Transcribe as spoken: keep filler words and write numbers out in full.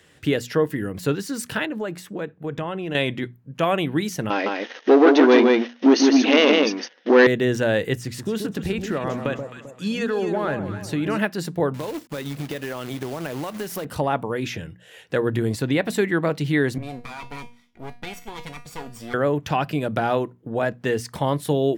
P S Trophy Room. So this is kind of like what, what Donnie and I do, Donnie Reese and I, what we're doing with Sweet Hangs, where it is uh, it's exclusive to Patreon, but either one. So you don't have to support both, but you can get it on either one. I love this like collaboration that we're doing. So the episode you're about to hear is me and Bob. We're basically like an episode zero talking about what this console